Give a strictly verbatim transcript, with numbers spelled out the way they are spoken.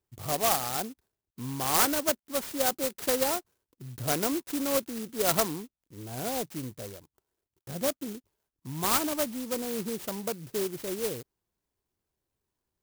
भवान् मानवत्वस्य अपेक्षया धनं चिनोति इति अहं न अचिन्तयम्। तदपि मानवजीवनैः सम्बद्धे विषये